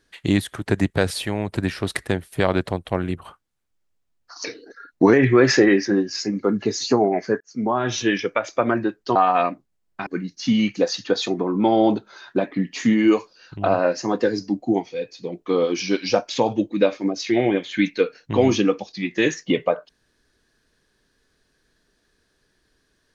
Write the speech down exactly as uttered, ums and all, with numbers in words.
Et est-ce que tu as des passions, tu as des choses que tu aimes faire de ton temps libre? Oui, ouais, c'est, c'est, c'est une bonne question. En fait, moi, je, je passe pas mal de temps à, à la politique, la situation dans le monde, la culture. Mhm. Euh, ça m'intéresse beaucoup, en fait. Donc, euh, je- j'absorbe beaucoup d'informations et ensuite, euh, quand Mhm. j'ai l'opportunité, ce qui est pas